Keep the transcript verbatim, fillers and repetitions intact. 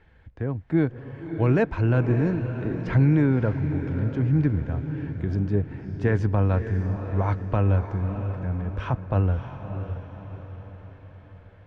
돼요. 그 원래 발라드는 장르라고 보기는 좀 힘듭니다. 그래서 이제 재즈 발라드, 락 발라드, 그다음에 팝 발라드